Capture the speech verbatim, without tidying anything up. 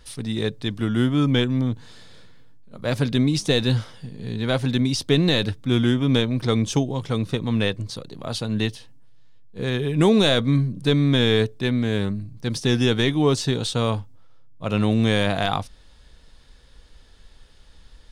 fordi at det blev løbet mellem, i hvert fald det meste af det, det er i hvert fald det mest spændende af det, blev løbet mellem klokken to og klokken fem om natten, så det var sådan lidt... Øh, nogle af dem, dem, øh, dem, øh, dem stillede jeg vækkeur til, og så var der nogle af, af aften.